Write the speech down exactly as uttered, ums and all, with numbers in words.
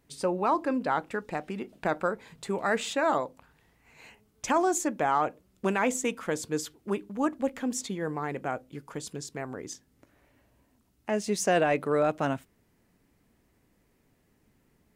So welcome, Doctor Peppy, Pepper, to our show. Tell us about, when I say Christmas, what, what comes to your mind about your Christmas memories? As you said, I grew up on a